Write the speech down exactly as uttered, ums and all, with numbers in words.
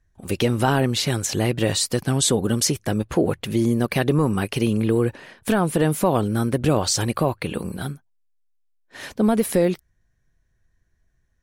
Hon fick en varm känsla i bröstet när hon såg dem sitta med portvin och kardemummakringlor framför den falnande brasan i kakelugnen. De hade följt